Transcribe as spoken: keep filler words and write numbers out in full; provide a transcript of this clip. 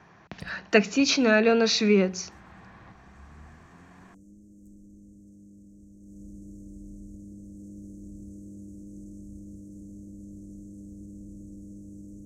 Токсичная Алена Швец.